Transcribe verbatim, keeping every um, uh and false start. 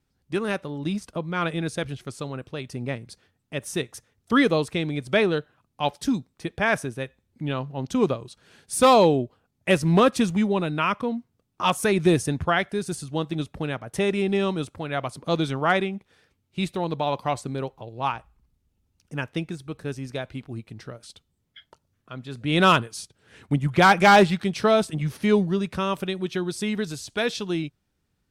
Dylan had the least amount of interceptions for someone that played ten games at six. Three of those came against Baylor off two tip passes that, you know, on two of those. So as much as we want to knock him, I'll say this in practice. This is one thing that was pointed out by Teddy and him. It was pointed out by some others in writing. He's throwing the ball across the middle a lot. And I think it's because he's got people he can trust. I'm just being honest. When you got guys you can trust and you feel really confident with your receivers, especially